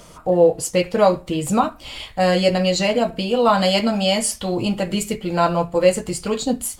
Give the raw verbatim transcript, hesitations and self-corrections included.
o spektru autizma, jer nam je želja bila na jednom mjestu interdisciplinarno povezati stručnjac,